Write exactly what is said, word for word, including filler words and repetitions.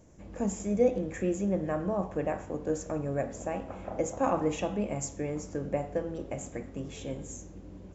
consider increasing the number of product photos on your website as part of the shopping experience to better meet expectations